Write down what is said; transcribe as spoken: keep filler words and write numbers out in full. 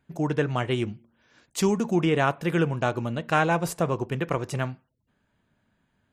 കൂടുതൽ മഴയും ചൂട് കൂടിയ രാത്രികളുമുണ്ടാകുമെന്ന് കാലാവസ്ഥാ വകുപ്പിന്റെ പ്രവചനം.